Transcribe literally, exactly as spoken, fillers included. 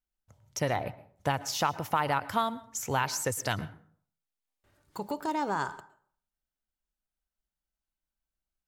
today. That's shopify.com slash system. ここからは